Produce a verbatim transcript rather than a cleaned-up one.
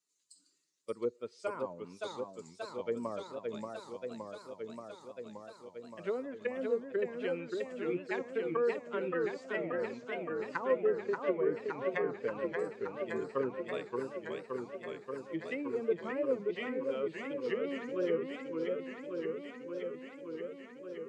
but with the sound, with the sound of a mark, of a mark, of a mark, of a mark, of a mark, of a mark. And to understand that Christians, Christians have to first understand how this situation happened in the first place. You see, in the time of Jesus, Jews lived